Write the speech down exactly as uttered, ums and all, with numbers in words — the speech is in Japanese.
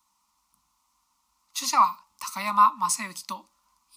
著者は高山正幸と